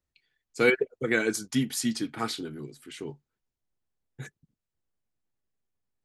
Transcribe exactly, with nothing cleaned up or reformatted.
So okay, it's a deep-seated passion of yours for sure.